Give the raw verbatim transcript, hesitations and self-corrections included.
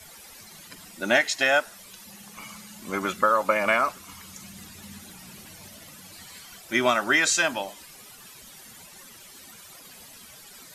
The next step, move his barrel band out. We want to reassemble